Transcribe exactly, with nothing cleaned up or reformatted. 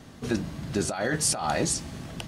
the desired size.